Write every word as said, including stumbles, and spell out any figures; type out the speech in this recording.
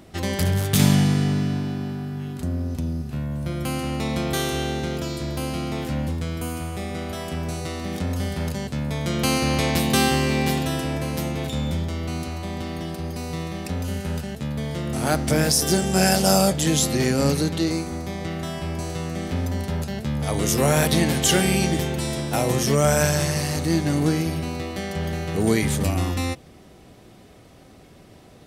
I passed the Mallard just the other day. I was riding a train, I was riding away, away from